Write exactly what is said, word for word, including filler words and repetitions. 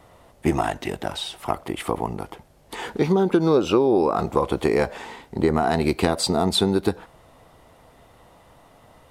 »Wie meint ihr das?« fragte ich verwundert. »Ich meinte nur so«, antwortete er, indem er einige Kerzen anzündete.